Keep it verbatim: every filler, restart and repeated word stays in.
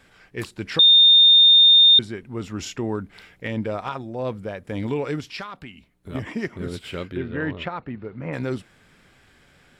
It's the truck as it was restored, and uh, I love that thing. A little, it was choppy. Yeah, it was, it was choppy. It was very choppy, but man, those